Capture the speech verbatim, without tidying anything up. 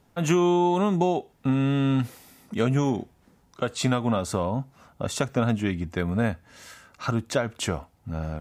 지난주는 뭐 음, 연휴가 지나고 나서 시작된 한 주이기 때문에 하루 짧죠. 네,